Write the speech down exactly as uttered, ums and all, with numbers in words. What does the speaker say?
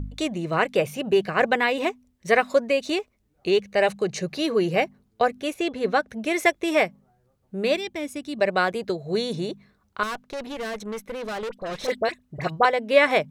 कि दीवार कैसी बेकार बनाई है, ज़रा खुद देखिए, एक तरफ को झुकी हुई है और किसी भी वक्त गिर सकती है। मेरे पैसे की बर्बादी तो हुई ही, आपके भी राजमिस्त्री वाले कौशल पर धब्बा लग गया है।